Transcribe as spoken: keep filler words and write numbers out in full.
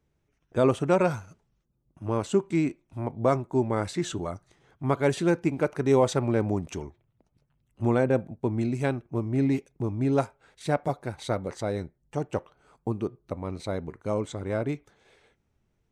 Kalau saudara masuki bangku mahasiswa, maka di sini tingkat kedewasaan mulai muncul. Mulai ada pemilihan, memilih, memilah siapakah sahabat saya yang cocok untuk teman saya bergaul sehari-hari.